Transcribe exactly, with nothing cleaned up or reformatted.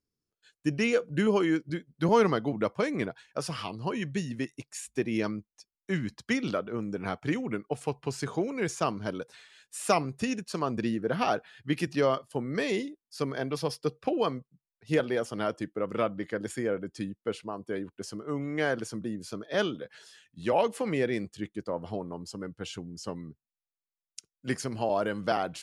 Det är det, du, har ju, du, du har ju de här goda poängerna. Alltså han har ju blivit extremt utbildad under den här perioden och fått positioner i samhället samtidigt som han driver det här. Vilket jag, för mig, som ändå har stött på en hel del sådana här typer av radikaliserade typer som antingen har gjort det som unga eller som blivit som äldre. Jag får mer intrycket av honom som en person som liksom har en världs